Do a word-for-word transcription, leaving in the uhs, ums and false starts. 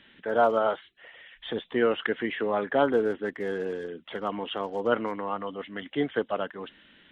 reiteradas xestións que fixo o alcalde desde que chegamos ao goberno no ano dos mil quince para que os